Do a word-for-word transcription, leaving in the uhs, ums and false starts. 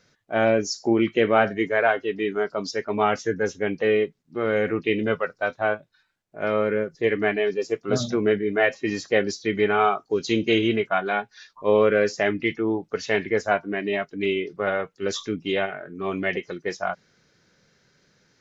अ, school के बाद भी घर आके भी मैं कम से कम आठ से दस घंटे रूटीन में पढ़ता था। और फिर मैंने जैसे प्लस टू हाँ। में भी मैथ फिजिक्स केमिस्ट्री बिना कोचिंग के ही निकाला। और सेवेंटी टू परसेंट के साथ मैंने अपनी प्लस टू किया नॉन मेडिकल के साथ।